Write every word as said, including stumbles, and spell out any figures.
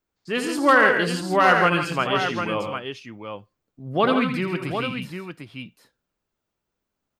This is where this is where I run into my issue. Will. What do we do with the Heat? What do we do with the Heat?